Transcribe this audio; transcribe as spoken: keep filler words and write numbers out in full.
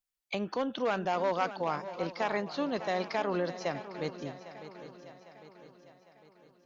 Enkontruan dago gakoa, elkar entzun eta elkar ulertzean, beti.